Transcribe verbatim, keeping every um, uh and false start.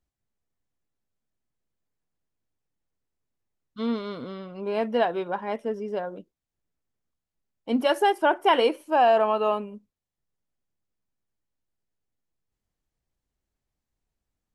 امم بجد لا، بيبقى حاجات لذيذة قوي. انتي اصلا اتفرجتي على ايه في رمضان؟